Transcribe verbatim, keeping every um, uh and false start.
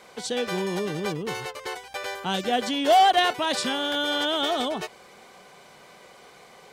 chegou. Águia de ouro é paixão.